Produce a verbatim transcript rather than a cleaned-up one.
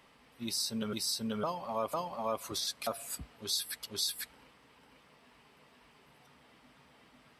Yesnemmer ɣef usefk.